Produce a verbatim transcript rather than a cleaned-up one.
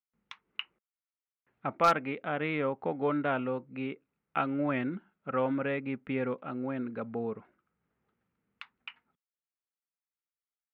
Apar gi ariyo kogo ndalo gi ang'wen romre gi piero ang'wen gaboro.